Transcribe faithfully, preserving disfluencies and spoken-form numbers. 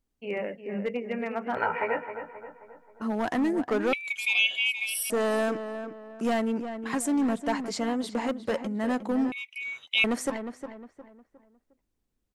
تنزلي جيم مثلا او حاجه؟ هو انا جربت آه، يعني حاسه اني مرتحتش. انا مش بحب ان انا اكون نفس